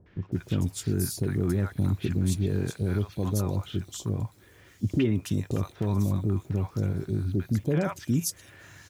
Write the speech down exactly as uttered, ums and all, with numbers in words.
dotyczący tego, jak nam się będzie rozpadała szybko i pięknie platforma, był trochę zbyt literacki,